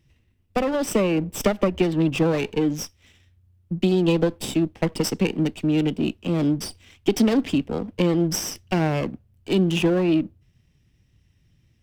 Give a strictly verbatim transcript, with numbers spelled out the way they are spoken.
But I will say, stuff that gives me joy is being able to participate in the community and get to know people and uh, enjoy